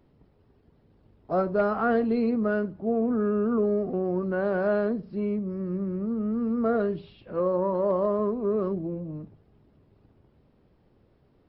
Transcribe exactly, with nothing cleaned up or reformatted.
قد علم كل أناس مشربهم